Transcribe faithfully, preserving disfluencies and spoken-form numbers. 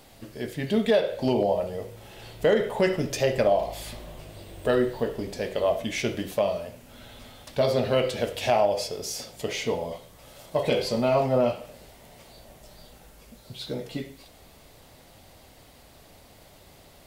If you do get glue on you, very quickly take it off. Very quickly take it off. You should be fine. Doesn't hurt to have calluses, for sure. Okay, so now I'm gonna, I'm just gonna keep